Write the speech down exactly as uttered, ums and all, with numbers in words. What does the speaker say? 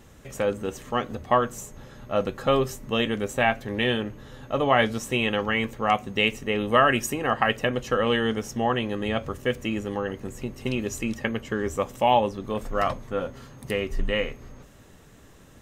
says this front departs uh, the coast later this afternoon. Otherwise, just seeing a rain throughout the day today. We've already seen our high temperature earlier this morning in the upper fifties, and we're going to continue to see temperatures fall as we go throughout the day today.